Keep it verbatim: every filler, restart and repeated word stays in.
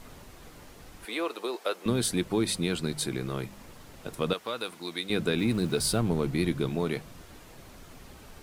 Фьорд был одной слепой снежной целиной, от водопада в глубине долины до самого берега моря.